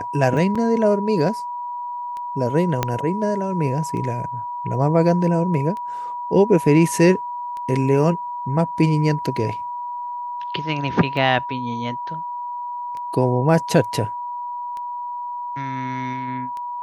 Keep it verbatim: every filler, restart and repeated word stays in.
La reina de las hormigas, la reina, una reina de las hormigas, sí, la, la más bacán de las hormigas, o preferís ser el león más piñiñento que hay, ¿Qué significa piñillento? como más charcha. Mm,